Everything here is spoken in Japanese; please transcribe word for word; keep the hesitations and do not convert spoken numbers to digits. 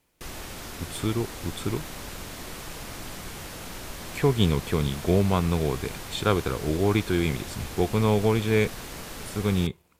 うつろうつろ虚偽の虚に傲慢の傲で、調べたらおごりという意味ですね。僕のおごりですぐに